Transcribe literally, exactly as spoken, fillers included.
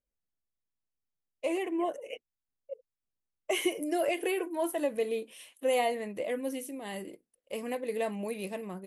Es hermoso. No, es re hermosa la peli, realmente, hermosísima. Es una película muy vieja nomás.